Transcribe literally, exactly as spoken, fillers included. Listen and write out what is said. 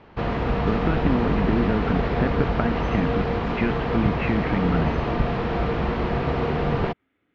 So the first thing I want you to do is open a separate bank account just for your tutoring money.